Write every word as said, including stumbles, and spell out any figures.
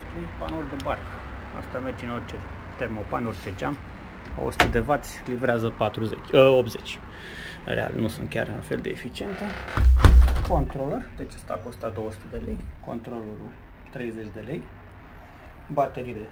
Un panoul de barcă. Asta merge în orice termopan, orice geam. o sută de wați, livrează patruzeci, optzeci. Real, nu sunt chiar în fel de eficiente. Controller, deci asta a costat două sute de lei. Controllerul treizeci de lei. Baterii de